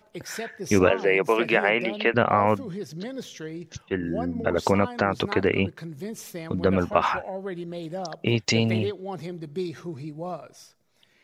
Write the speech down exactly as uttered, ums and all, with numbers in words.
يبقى زي برج عالي كده، اقعد في البلكونة بتاعته كده ايه قدام البحر. ايه تاني؟